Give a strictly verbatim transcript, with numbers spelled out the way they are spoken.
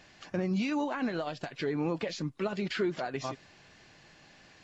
And then you will analyse that dream and we'll get some bloody truth out of this. I